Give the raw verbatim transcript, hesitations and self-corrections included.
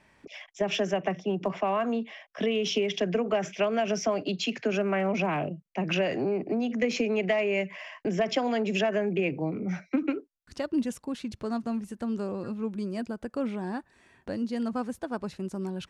Zawsze za takimi pochwałami kryje się jeszcze druga strona, że są i ci, którzy mają żal. Także nigdy się nie daje zaciągnąć w żaden biegun. Chciałabym cię skusić ponowną wizytą do, w Lublinie, dlatego że będzie nowa wystawa poświęcona Leszkowi